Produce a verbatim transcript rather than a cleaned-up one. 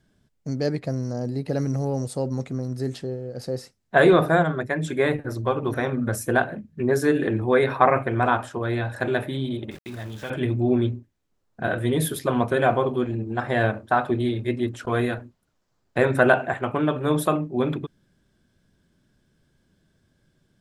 امبابي كان ليه كلام ان هو مصاب ممكن ما ينزلش اساسي. ايوه فعلا ما كانش جاهز برضه مم. فاهم، بس لا نزل اللي هو يحرك الملعب شويه، خلى فيه يعني شكل هجومي. آه، فينيسيوس لما طلع برضه الناحيه بتاعته دي هديت شويه فاهم، فلا احنا كنا بنوصل وانتوا